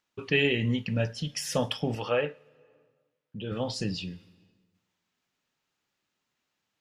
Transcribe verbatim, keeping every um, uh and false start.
Côté énigmatique s'entr'ouvrait devant ses yeux.